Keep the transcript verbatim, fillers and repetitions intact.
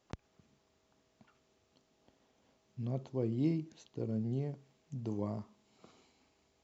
на твоей стороне два